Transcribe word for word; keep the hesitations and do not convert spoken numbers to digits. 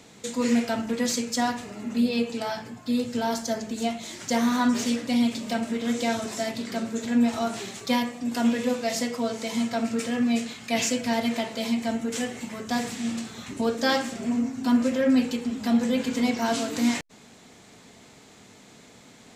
School में computer शिक्षा भी एक क्लास की क्लास चलती है, जहां हम सीखते हैं कि कंप्यूटर क्या होता है, कि कंप्यूटर में और क्या कंप्यूटर कैसे खोलते हैं, कंप्यूटर में कैसे कार्य करते हैं, कंप्यूटर होता होता कंप्यूटर में कित कंप्यूटर कितने भाग होते हैं।